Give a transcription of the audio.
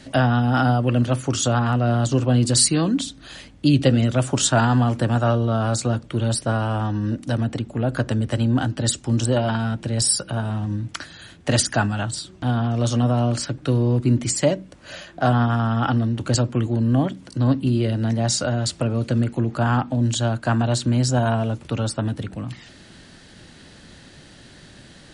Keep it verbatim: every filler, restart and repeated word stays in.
Eh, volem reforçar les urbanitzacions i també reforçar amb el tema de les lectures de, de matrícula, que també tenim en tres punts de tres, eh, tres càmeres. A la zona del sector vint-i-set, eh, en el que és el polígon nord, no? I en allà es, es preveu també col·locar onze càmeres més de lectures de matrícula.